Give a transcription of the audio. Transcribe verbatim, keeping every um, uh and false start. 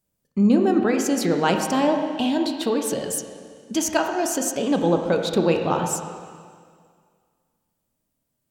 Noom embraces your lifestyle and choices. Discover a sustainable approach to weight loss.